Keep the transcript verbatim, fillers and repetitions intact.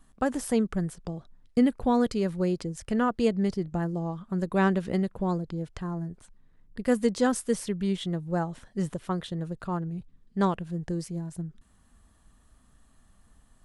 By the same principle, inequality of wages cannot be admitted by law on the ground of inequality of talents, because the just distribution of wealth is the function of economy, not of enthusiasm.